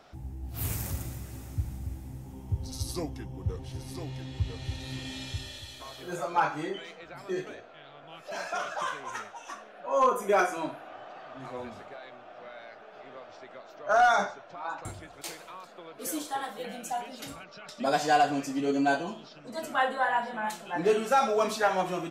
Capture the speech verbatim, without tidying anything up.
Soak it production, soak it production. There's a Maggie. Oh, it's a garçon. Ici, je t'en avais dit ça toujours. Je vais la faire une petite vidéo comme là tout. Peut-être tu vas le dire à la vie. Je vais dire ça pour moi, je suis là,